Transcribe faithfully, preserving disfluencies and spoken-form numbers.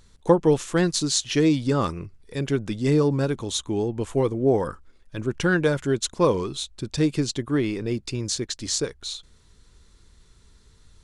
Corporal Francis J. Young entered the Yale Medical School before the war and returned after its close to take his degree in eighteen sixty-six.